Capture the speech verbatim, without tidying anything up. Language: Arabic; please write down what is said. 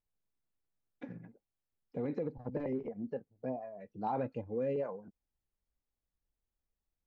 طب انت بتحبها ايه؟ يعني انت بتحبها تلعبها كهوايه ولا؟